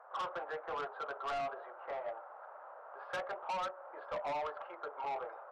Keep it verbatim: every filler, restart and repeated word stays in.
perpendicular to the ground as you can. The second part is to always keep it moving.